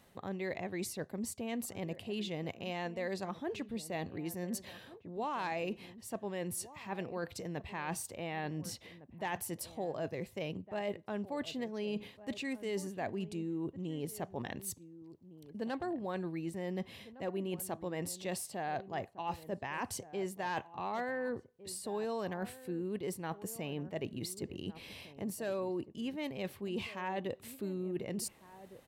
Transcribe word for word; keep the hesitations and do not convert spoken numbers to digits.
under every circumstance and occasion, and there's one hundred percent reasons why supplements haven't worked in the past, and that's its whole other thing. But unfortunately, the truth is, is that we do need supplements. The number one reason that we need supplements, just to like off the bat, is that our soil and our food is not the same that it used to be. And so even if we had food and